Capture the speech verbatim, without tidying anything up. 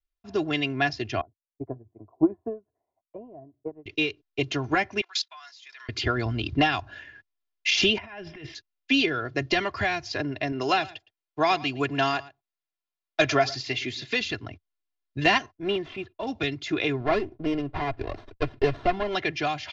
the winning message on because it's inclusive and it, it, it directly responds to their material need. Now, she has this fear that Democrats and, and the left broadly would not address this issue sufficiently. That means she's open to a right-leaning populist. If, if someone like a Josh